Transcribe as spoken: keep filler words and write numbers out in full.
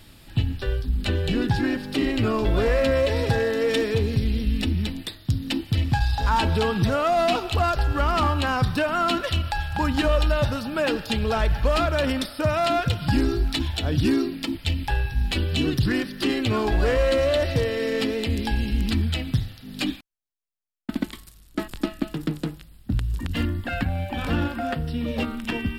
You're drifting away. I don't know what wrong I've done, but your love is melting like butter in sun. You, are you, you're drifting away. Poverty